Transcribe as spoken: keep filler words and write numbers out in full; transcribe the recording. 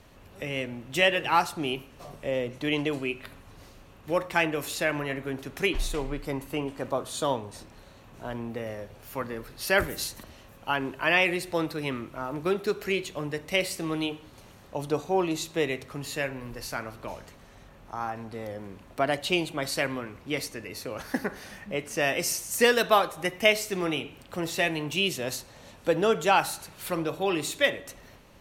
Um, Jed had asked me uh, during the week what kind of sermon you're going to preach so we can think about songs and uh, for the service. And, and I respond to him, I'm going to preach on the testimony of the Holy Spirit concerning the Son of God. And um, but I changed my sermon yesterday, so it's uh, it's still about the testimony concerning Jesus, but not just from the Holy Spirit,